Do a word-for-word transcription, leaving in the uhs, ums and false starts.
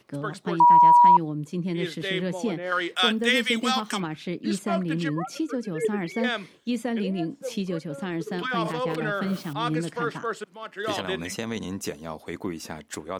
欢迎大家参与我们今天的时事热线，我们的热线电话号码是一三零零七九九三二三一三零零七九九三二三，欢迎大家来分享您的看法。接下来我们先为您简要回顾一下主要的